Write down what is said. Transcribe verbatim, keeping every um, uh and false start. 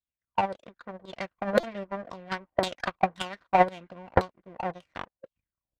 or it could be a slower moving on one side of the house while renting out the other side.